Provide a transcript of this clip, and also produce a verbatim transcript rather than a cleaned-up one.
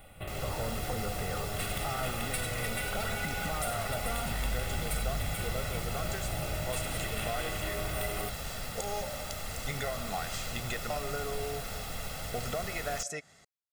Or you can go on life. You can get the little orthodontic elastic.